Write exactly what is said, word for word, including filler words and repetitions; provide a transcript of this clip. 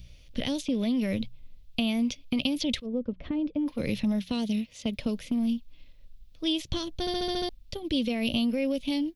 But Elsie lingered, and, in answer to a look of kind inquiry from her father, said coaxingly, "Please, Papa, don't be very angry with him.